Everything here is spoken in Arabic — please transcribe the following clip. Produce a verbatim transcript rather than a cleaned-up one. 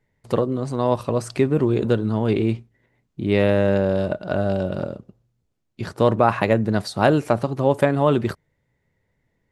افترضنا مثلا هو خلاص كبر ويقدر ان هو ايه ي... آه... يختار بقى حاجات بنفسه، هل تعتقد هو فعلا هو اللي بيختار